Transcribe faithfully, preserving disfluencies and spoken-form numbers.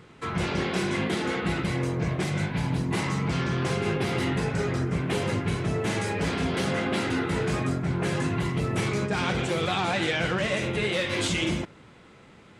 Doctor, lawyer, Indian chief.